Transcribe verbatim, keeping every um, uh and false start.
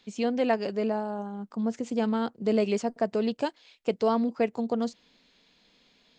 tradición de la, de la, ¿cómo es que se llama? De la Iglesia Católica, que toda mujer con conocimiento